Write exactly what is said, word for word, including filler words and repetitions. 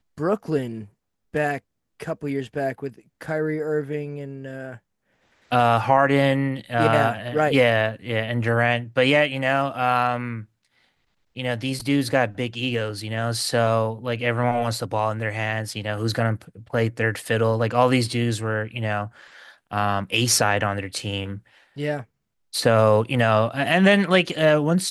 Brooklyn back a couple years back with Kyrie Irving and uh Uh, Harden, yeah, uh, right. yeah, yeah, and Durant. But yeah, you know, um, you know, these dudes got big egos, you know, so like everyone wants the ball in their hands, you know, who's gonna p play third fiddle? Like all these dudes were, you know, um, A side on their team. Yeah. So, you know, a- and then like uh once